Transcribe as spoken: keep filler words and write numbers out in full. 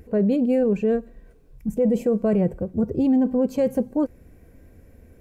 Побеги уже следующего порядка. Вот именно получается пост